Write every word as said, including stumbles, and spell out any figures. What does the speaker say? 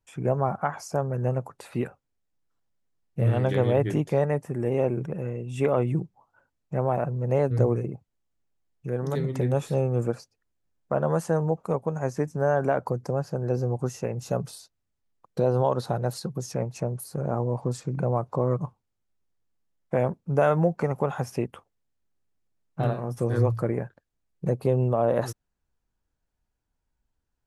في جامعة احسن من اللي انا كنت فيها. يعني امم انا جميل جامعتي جدا. كانت اللي هي الجي اي يو، الجامعة الألمانية مم. الدولية، German جميل جدا. International University. فأنا مثلا ممكن أكون حسيت إن أنا لأ، كنت مثلا لازم أخش عين شمس، كنت لازم أقرص على نفسي أخش عين شمس أو أخش في الجامعة القاهرة. فاهم؟ ده ممكن أكون حسيته، أنا امم قصدي فهمت. أتذكر يعني. لكن